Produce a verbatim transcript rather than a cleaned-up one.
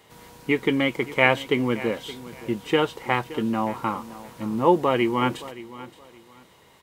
You can make a casting with this. You just have to know how. And nobody wants to